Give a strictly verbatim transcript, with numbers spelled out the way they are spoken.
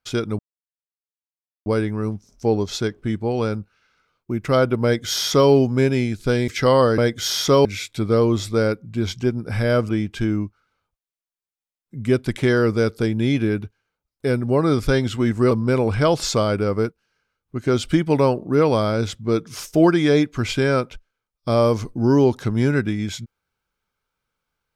sit in a waiting room full of sick people, and we tried to make so many things charge, make so much to those that just didn't have the to get the care that they needed. And one of the things we've realized, the mental health side of it, because people don't realize, but forty-eight percent of rural communities